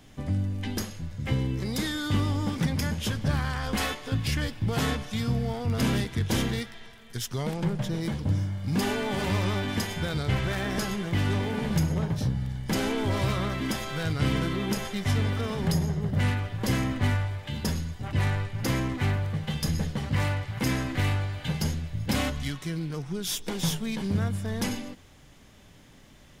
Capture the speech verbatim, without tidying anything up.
And you can get your guy with a trick, but if you wanna make it stick, it's gonna take more than a band of gold, much more than a little piece of gold. You can whisper sweet nothing,